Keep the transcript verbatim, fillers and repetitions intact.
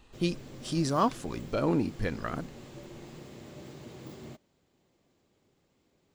He, he's awfully bony, Penrod.